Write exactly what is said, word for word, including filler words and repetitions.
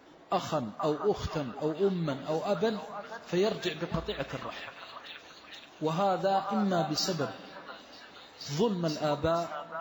أخا أو أختا أو أما أو أبا فيرجع بقطيعة الرحم، وهذا إما بسبب ظلم الآباء